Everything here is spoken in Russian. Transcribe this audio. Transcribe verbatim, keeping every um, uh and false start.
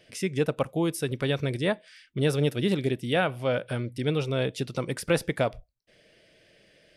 Такси где-то паркуется непонятно где. Мне звонит водитель, говорит, я в... Эм, тебе нужно что-то там экспресс-пикап.